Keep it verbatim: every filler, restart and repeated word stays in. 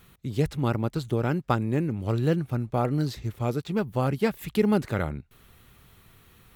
یتھ مرمتس دوران پننین مۄللین فن پارن ہنٛز حفاظت چھ مےٚ واریاہ فکر مند کران۔